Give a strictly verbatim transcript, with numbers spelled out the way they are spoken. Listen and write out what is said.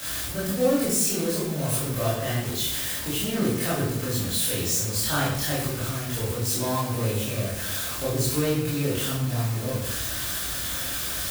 But the boy could see a little more from the broad bandage, which nearly covered the prisoner's face and was tied tightly behind over its long gray hair, while his gray beard hung down low.